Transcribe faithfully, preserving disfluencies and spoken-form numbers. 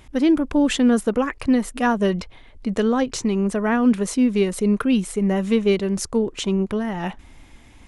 But in proportion as the blackness gathered, did the lightnings around Vesuvius increase in their vivid and scorching glare.